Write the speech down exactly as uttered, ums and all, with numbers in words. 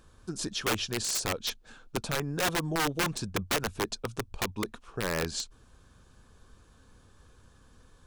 The situation is such that I never more wanted the benefit of the public prayers.